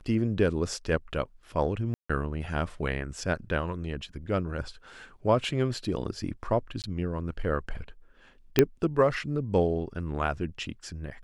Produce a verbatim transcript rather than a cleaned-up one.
Stephen Dedalus stepped up, followed him warily halfway, and sat down on the edge of the gun rest, watching him still as he propped his mirror on the parapet, dipped the brush in the bowl, and lathered cheeks and neck.